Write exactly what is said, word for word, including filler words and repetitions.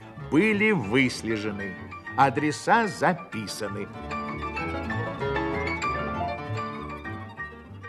были выслежены, адреса записаны.